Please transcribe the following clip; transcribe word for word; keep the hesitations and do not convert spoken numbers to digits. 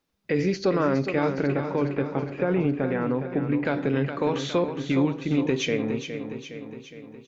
Esistono anche altre raccolte parziali in italiano pubblicate nel corso di ultimi decenni.